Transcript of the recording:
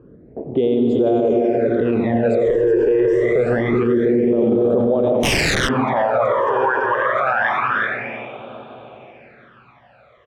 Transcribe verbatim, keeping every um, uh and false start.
games that, in this particular case, can range everything from, from one inch to four twenty-five.